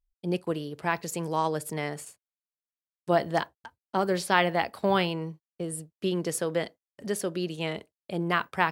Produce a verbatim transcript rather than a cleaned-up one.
iniquity, practicing lawlessness. But the other side of that coin is being disobe- disobedient and not practicing